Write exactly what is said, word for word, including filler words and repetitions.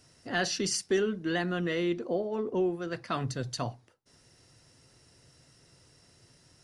as she spilled lemonade all over the countertop.